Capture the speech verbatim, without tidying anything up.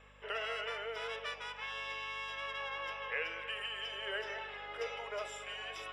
El día en que tú naciste